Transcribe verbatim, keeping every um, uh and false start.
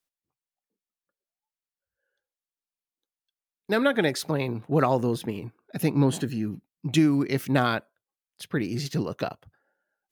Now, I'm not going to explain what all those mean. I think most of you do. If not, it's pretty easy to look up.